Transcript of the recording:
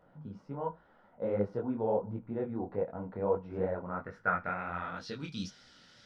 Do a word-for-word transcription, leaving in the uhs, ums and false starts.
seguitissimo, e seguivo D P Review, che anche oggi è una testata seguitissima.